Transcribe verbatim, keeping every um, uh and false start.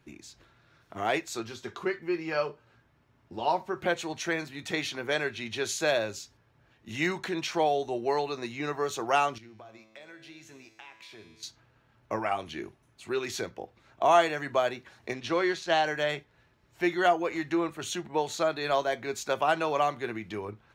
these. All right, so just a quick video. Law of perpetual transmutation of energy just says you control the world and the universe around you by the energies and the actions around you. It's really simple. All right, everybody, enjoy your Saturday. Figure out what you're doing for Super Bowl Sunday and all that good stuff. I know what I'm going to be doing.